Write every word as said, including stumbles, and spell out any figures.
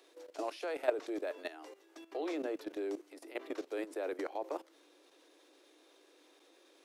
And I'll show you how to do that now. All you need to do is empty the beans out of your hopper.